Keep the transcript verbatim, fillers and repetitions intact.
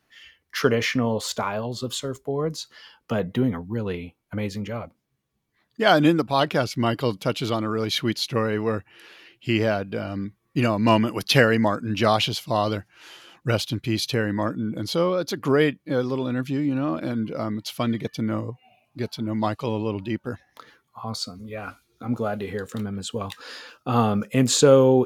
traditional styles of surfboards, but doing a really amazing job. Yeah. And in the podcast, Michael touches on a really sweet story where he had, um, you know, a moment with Terry Martin, Josh's father. Rest in peace, Terry Martin. And so it's a great uh, little interview, you know, and um, it's fun to get to know, get to know Michael a little deeper. Awesome. Yeah. I'm glad to hear from him as well. Um, and so